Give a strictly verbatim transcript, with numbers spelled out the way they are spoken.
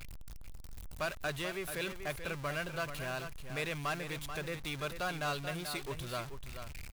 ਪਰ ਅਜੇ ਵੀ film actor ਬਣਨ ਦਾ ਖਿਆਲ ਮੇਰੇ ਮਨ ਵਿੱਚ ਕਦੇ ਤੀਬਰਤਾ ਨਾਲ ਨਹੀਂ ਸੀ ਉੱਠਦਾ।